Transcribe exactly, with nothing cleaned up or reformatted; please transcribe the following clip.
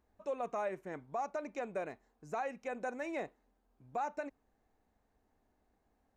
तो लताइफ हैं, बातन के अंदर हैं, जाहिर के अंदर नहीं है, बातन